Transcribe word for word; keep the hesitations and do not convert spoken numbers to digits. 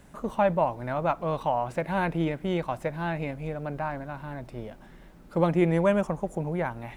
คือคอยบอกนะว่าแบบเออขอเซตห้านาทีนะพี่ขอเซตห้านาทีนะพี่แล้วมันได้ไหมล่ะห้านาทีอ่ะคือบางทีนี้เว้นเป็นคนควบคุมทุกอย่างไง